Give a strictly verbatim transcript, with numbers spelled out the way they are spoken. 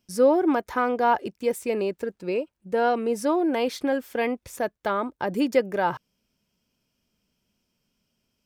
ज़ोरमथाङ्गा इत्यस्य नेतृत्वे the Mizo नैशनल् front सत्ताम् अधिजग्राह।